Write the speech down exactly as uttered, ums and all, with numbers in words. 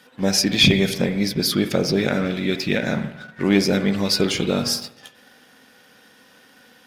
مسیری شگفت‌انگیز به سوی فضای عملیاتی امن روی زمین حاصل شده است.